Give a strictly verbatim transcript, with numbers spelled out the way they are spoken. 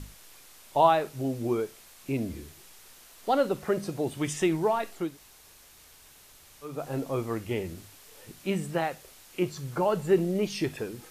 I will work in you. One of the principles we see right through over and over again is that it's God's initiative